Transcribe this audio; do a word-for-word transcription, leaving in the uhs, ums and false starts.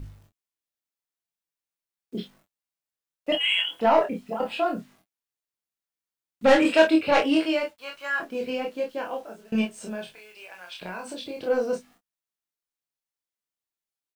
Ich glaube ich glaub schon. Weil ich glaube, die K I reagiert ja, die reagiert ja auch, also wenn jetzt zum Beispiel die an der Straße steht oder so,